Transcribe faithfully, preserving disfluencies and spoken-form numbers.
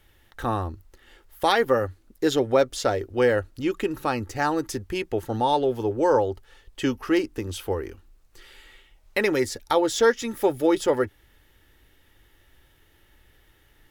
com. Fiverr is a website where you can find talented people from all over the world to create things for you. Anyways, I was searching for voiceover.